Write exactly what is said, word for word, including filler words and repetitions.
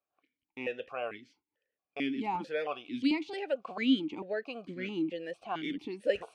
and the prairies. And its yeah. personality is... We actually have a grange, a working grange in this town, it, which is, like,